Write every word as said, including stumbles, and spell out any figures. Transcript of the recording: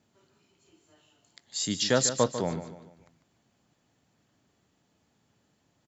сейчас потом